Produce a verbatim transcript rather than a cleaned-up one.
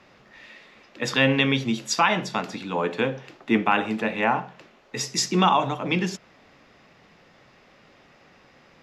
Es rennen nämlich nicht zweiundzwanzig Leute dem Ball hinterher. Es ist immer auch noch mindestens